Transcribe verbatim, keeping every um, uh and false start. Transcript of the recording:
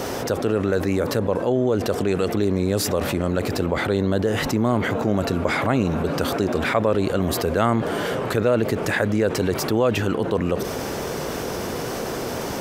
التقرير الذي يعتبر أول تقرير إقليمي يصدر في مملكة البحرين مدى اهتمام حكومة البحرين بالتخطيط الحضري المستدام وكذلك التحديات التي تواجه الأطر